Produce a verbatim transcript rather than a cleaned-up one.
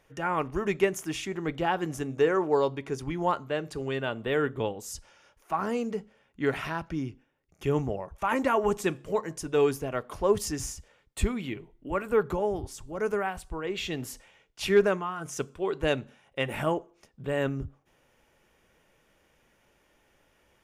down. Root against the Shooter McGavins in their world because we want them to win on their goals. Find your Happy Gilmore. Find out what's important to those that are closest to you. What are their goals? What are their aspirations? Cheer them on, support them, and help them